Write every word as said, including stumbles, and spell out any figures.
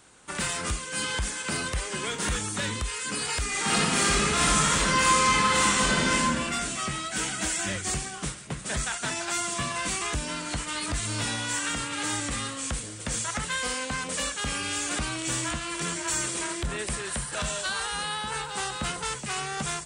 This is so